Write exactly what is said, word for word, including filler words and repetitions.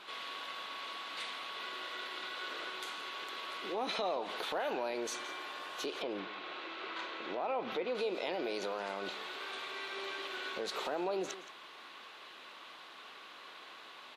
Whoa, Kremlings! And a lot of video game enemies around. There's Kremlings.